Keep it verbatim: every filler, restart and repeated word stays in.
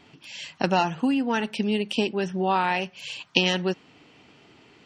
about who you want to communicate with, why, and with